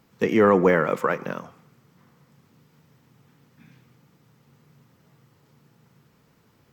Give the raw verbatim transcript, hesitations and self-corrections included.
that you're aware of right now?